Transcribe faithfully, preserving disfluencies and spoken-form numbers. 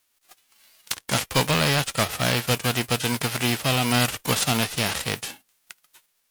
Gall pobl eu atgoffa ei fod wedi bod yn gyfrifol am yr gwasanaeth iechyd.